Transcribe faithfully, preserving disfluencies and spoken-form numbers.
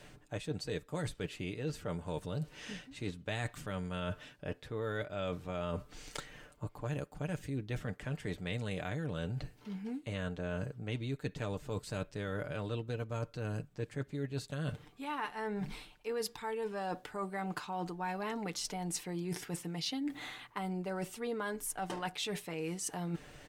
I shouldn't say of course, but she is from Hovland. Mm-hmm. She's back from uh, a tour of uh, well, quite a, quite a few different countries, mainly Ireland. Mm-hmm. And uh, maybe you could tell the folks out there a little bit about uh, the trip you were just on. Yeah, um, it was part of a program called Y WAM, which stands for Youth with a Mission. And there were three months of a lecture phase. Um,